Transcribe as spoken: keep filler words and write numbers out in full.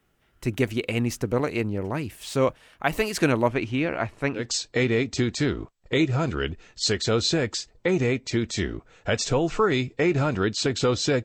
to give you any stability in your life. So I think he's going to love it here. I think eight eight two two, eight hundred, six oh six, eight eight two two. That's toll free, eight hundred, six oh six,